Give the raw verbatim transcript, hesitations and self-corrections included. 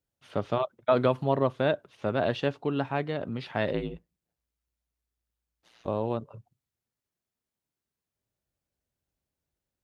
فف جه في مرة فاق، فبقى شاف كل حاجة مش حقيقية. فهو